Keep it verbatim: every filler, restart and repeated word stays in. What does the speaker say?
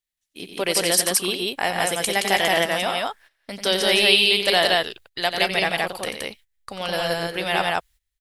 y por eso la escogí, además de que la carrera era nueva. Entonces ahí literal, la primera me la corté, como la, la primera